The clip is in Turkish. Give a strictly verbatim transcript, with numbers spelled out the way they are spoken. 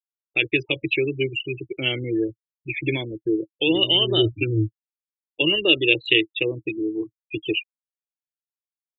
Herkes hap içiyordu. Duygusuzluk önemli diyor. Bir film anlatıyordu. Ona, ona da, onun da biraz şey çalıntı gibi bu fikir.